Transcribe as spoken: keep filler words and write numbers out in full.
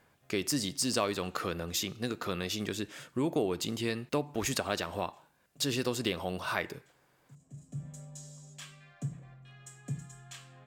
给自己制造一种可能性，那个可能性就是，如果我今天都不去找他讲话，这些都是脸红害的。